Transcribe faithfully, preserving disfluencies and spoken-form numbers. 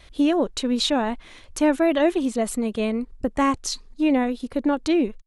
He ought, to be sure, to have read over his lesson again, but that, you know, he could not do.